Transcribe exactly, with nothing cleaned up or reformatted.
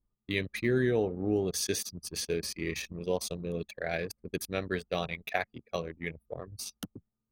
The Imperial Rule Assistance Association was also militarized, with its members donning khaki-colored uniforms.